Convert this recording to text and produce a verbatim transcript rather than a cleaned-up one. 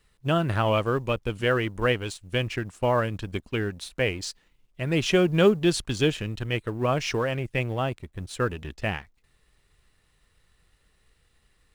None, however, but the very bravest ventured far into the cleared space, and they showed no disposition to make a rush or anything like a concerted attack.